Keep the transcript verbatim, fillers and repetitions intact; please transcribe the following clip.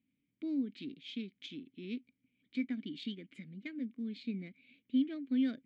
不只是纸。这到底是一个怎么样的故事呢？听众朋友